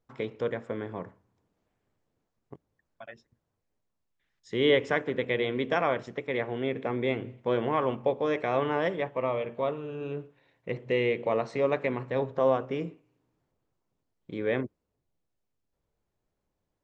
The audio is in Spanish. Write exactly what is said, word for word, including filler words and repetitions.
¿Qué historia fue mejor? Parece. Sí, exacto, y te quería invitar a ver si te querías unir también. Podemos hablar un poco de cada una de ellas para ver cuál, este, cuál ha sido la que más te ha gustado a ti y vemos.